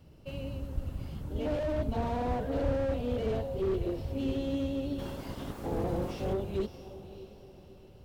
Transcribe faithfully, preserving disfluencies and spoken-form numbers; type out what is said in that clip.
Les nareux, liberté de filles, aujourd'hui.